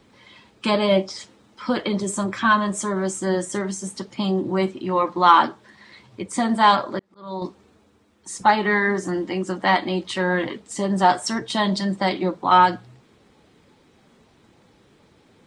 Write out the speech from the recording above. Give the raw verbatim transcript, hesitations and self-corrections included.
get it put into some common services, services to ping with your blog. It sends out like little spiders and things of that nature. It sends out search engines that your blog